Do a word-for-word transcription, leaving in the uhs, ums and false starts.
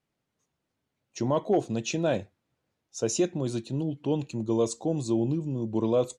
Чумаков, начинай! – сосед мой затянул тонким голоском заунывную бурлацкую